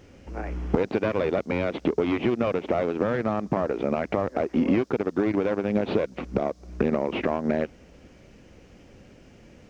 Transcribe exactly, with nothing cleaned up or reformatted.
Right. Incidentally, let me ask you, well, as you noticed, I was very nonpartisan. I talk, I, you could have agreed with everything I said about, you know, strong national.